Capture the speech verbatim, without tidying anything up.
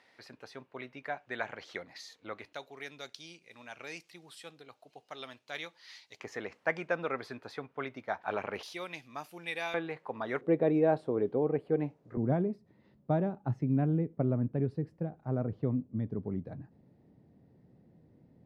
representación política de las regiones. Lo que está ocurriendo aquí en una redistribución de los cupos parlamentarios es que se le está quitando representación política a las regiones más vulnerables, con mayor precariedad, sobre todo regiones rurales, para asignarle parlamentarios extra a la región metropolitana.